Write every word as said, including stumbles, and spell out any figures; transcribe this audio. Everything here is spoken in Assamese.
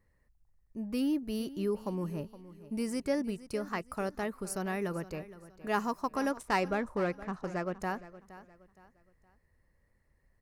ডি বি ইউসমূহে ডিজিটেল বিত্তীয় সাক্ষৰতাৰ সূচনাৰ লগতে গ্ৰাহকসকলক চাইবাৰ সুৰক্ষা সজাগতা